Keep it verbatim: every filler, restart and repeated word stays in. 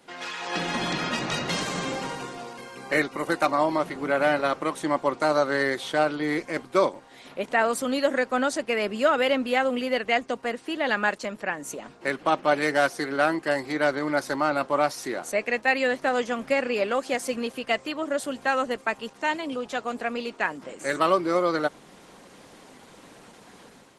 El profeta Mahoma figurará en la próxima portada de Charlie Hebdo. Estados Unidos reconoce que debió haber enviado un líder de alto perfil a la marcha en Francia. El Papa llega a Sri Lanka en gira de una semana por Asia. Secretario de Estado John Kerry elogia significativos resultados de Pakistán en lucha contra militantes. El Balón de Oro de la